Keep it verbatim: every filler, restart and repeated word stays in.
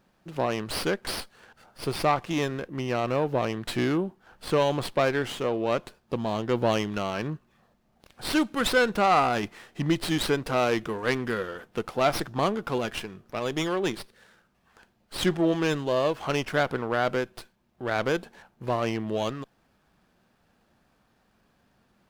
Volume six, Sasaki and Miyano, Volume two, So I'm a Spider, So What, the manga, Volume nine, Super Sentai, Himitsu Sentai Gorenger, the classic manga collection, finally being released, Superwoman in Love, Honey Trap and Rabbit, Rabid, Volume one,